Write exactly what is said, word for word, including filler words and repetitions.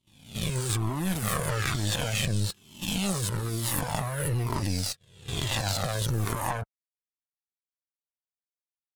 He was wounded for our transgressions, he was bruised for our iniquities. The chastisement for our